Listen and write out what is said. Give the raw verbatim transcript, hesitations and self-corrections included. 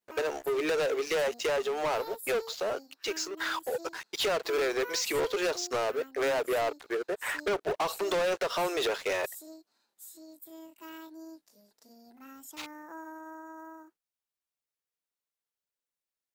benim bu villada villaya ihtiyacım var mı? Yoksa gideceksin o iki artı bir evde mis gibi oturacaksın abi veya bir artı birde. Ve bu aklında o evde kalmayacak yani.